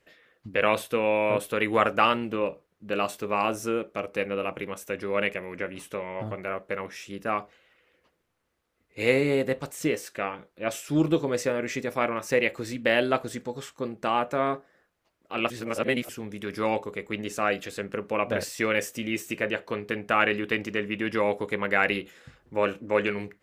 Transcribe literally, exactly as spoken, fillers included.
Però sto, sto riguardando The Last of Us partendo dalla prima stagione che avevo già visto Ah. quando era appena uscita. Ed è pazzesca. È assurdo come siano riusciti a fare una serie così bella, così poco scontata. Alla fine sembra sapere su un videogioco, che quindi sai, c'è sempre un po' la Beh, pressione stilistica di accontentare gli utenti del videogioco che magari vol- vogliono un